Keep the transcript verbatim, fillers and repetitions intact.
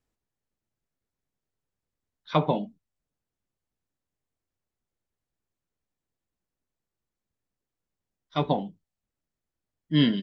ครับผมครับผมอืม